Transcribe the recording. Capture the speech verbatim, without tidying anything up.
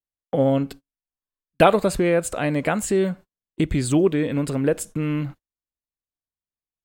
Und dadurch, dass wir jetzt eine ganze Episode in unserem letzten